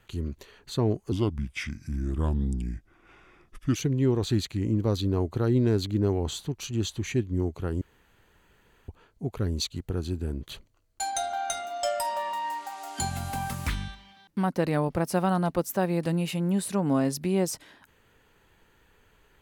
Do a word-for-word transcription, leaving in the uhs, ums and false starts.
Są zabici i ranni. W pierwszym dniu rosyjskiej inwazji na Ukrainę zginęło stu trzydziestu siedmiu Ukraińców. Ukraiński prezydent. Materiał opracowano na podstawie doniesień Newsroomu S B S